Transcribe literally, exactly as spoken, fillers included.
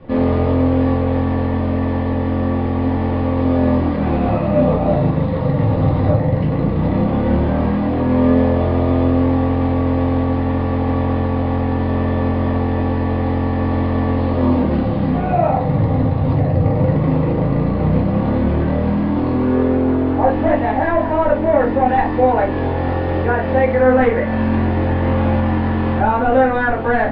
Take it or leave it. I'm a little out of breath.